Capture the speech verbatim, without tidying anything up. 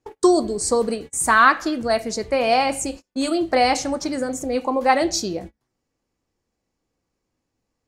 tudo sobre saque do F G T S e o empréstimo utilizando esse meio como garantia.